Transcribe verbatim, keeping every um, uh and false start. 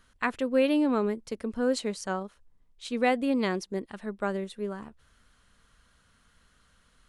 After waiting a moment to compose herself, she read the announcement of her brother's relapse.